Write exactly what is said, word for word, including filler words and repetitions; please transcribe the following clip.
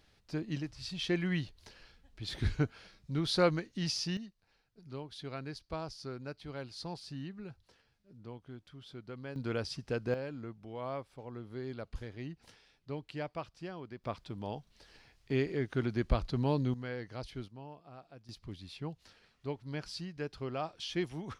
il est ici chez lui, puisque nous sommes ici donc sur un espace naturel sensible, donc tout ce domaine de la citadelle, le bois, Fort-Levé, la prairie, donc qui appartient au département et que le département nous met gracieusement à, à disposition. Donc merci d'être là chez vous